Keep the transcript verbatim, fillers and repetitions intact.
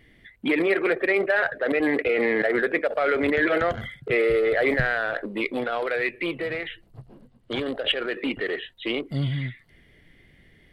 Y el miércoles treinta, también en la Biblioteca Pablo Minelono, eh, hay una, una obra de títeres y un taller de títeres, ¿sí? Uh-huh.